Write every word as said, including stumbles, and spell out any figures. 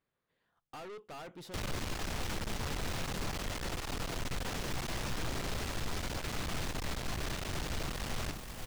আৰু তাৰ পিছত